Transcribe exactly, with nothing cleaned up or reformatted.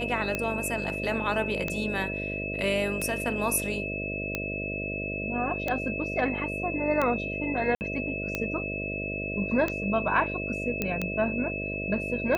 حاجة على ذوق مثلا افلام عربي قديمة، آه، مسلسل مصري. ما اعرفش، اصل بصي انا حاسه ان انا لما اشوف فيلم انا بفتكر قصته، وفي نفس ببقى عارفه قصته يعني فاهمه، بس في